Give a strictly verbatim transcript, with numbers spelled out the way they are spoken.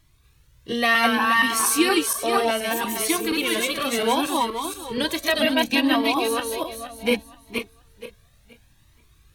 la visión o la definición que tiene el otro de vos no te está permitiendo que vos de